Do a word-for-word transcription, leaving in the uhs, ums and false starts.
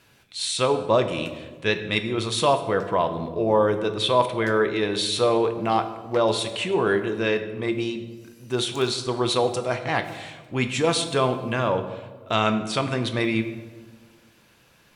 so buggy that maybe it was a software problem, or that the software is so not well secured that maybe this was the result of a hack. We just don't know. Um, some things maybe